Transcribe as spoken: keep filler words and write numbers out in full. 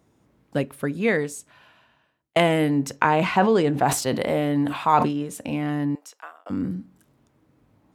like for years. And I heavily invested in hobbies and um,